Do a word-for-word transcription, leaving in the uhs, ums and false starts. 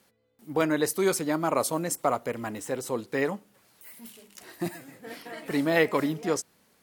Bueno, el estudio se llama Razones para permanecer soltero. Primera de Corintios